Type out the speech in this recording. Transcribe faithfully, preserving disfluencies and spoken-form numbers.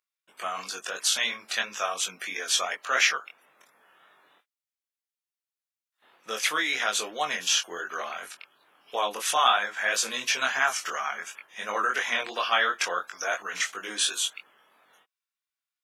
pounds at that same ten thousand P S I pressure. The three has a one inch square drive, while the five has an inch and a half drive in order to handle the higher torque that wrench produces.